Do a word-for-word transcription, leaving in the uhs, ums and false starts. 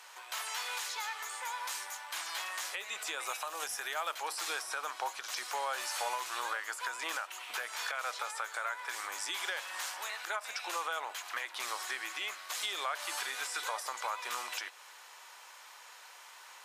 Edicija za fanove serijala posjeduje sedam poker čipova iz Fallout New Vegas kazina, dek karata sa karakterima iz igre, grafičku novelu Making of D V D i Lucky trideset osam Platinum čip.